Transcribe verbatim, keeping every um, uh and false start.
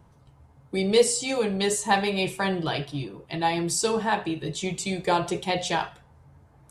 We miss you and miss having a friend like you, and I am so happy that you two got to catch up.